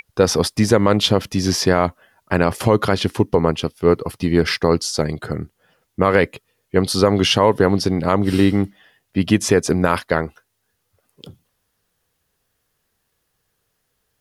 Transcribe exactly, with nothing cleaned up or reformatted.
dass aus dieser Mannschaft dieses Jahr eine erfolgreiche Footballmannschaft wird, auf die wir stolz sein können. Marek, wir haben zusammen geschaut, wir haben uns in den Arm gelegen. Wie geht's dir jetzt im Nachgang?